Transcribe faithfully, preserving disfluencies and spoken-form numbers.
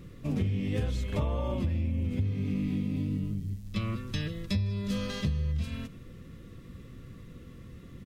We is calling.